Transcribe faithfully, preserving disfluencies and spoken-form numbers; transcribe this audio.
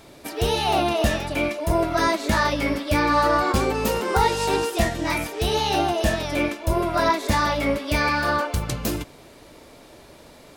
свете уважаю я, больше всех на свете уважаю я.